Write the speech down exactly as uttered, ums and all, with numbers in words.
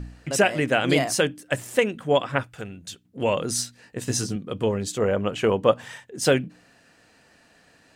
Exactly that. I mean, yeah. so I think what happened was, if this isn't a boring story, I'm not sure, but so